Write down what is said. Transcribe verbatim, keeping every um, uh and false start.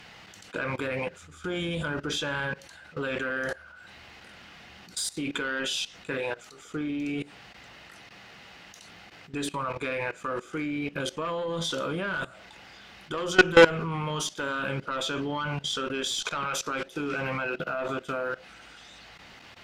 I'm getting it for free, one hundred percent. Later, stickers, getting it for free. This one I'm getting it for free as well. So yeah, those are the most uh, impressive ones. So this Counter-Strike two animated avatar